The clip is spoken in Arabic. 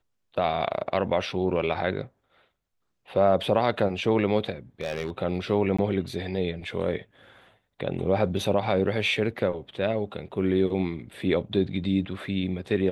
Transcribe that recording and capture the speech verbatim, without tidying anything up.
بتاع أربع شهور ولا حاجة. فبصراحة كان شغل متعب يعني، وكان شغل مهلك ذهنيا شوية. كان الواحد بصراحة يروح الشركة وبتاع، وكان كل يوم في أبديت جديد وفي ماتيريال